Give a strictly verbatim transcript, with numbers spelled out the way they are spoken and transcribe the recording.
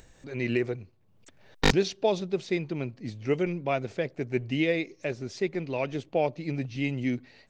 eleven. This positive sentiment is driven by the fact that the D A, as the second largest party in the G N U,